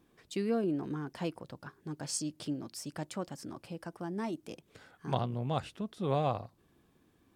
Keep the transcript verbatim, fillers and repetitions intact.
従業員のまあ解雇とかなんか資金の追加調達の計画はないで、あまああのまあ一つは